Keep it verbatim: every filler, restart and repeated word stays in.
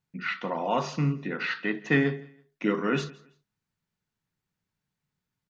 Straßen der Städte geröst